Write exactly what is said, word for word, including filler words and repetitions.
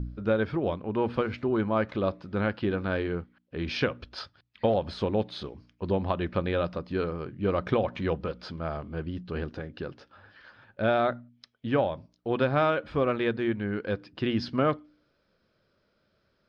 därifrån. Och då förstår ju Michael att den här killen är ju, är ju köpt av Sollozzo. Och de hade ju planerat att göra, göra klart jobbet med, med Vito helt enkelt. Uh, ja, och det här föranleder ju nu ett krismöte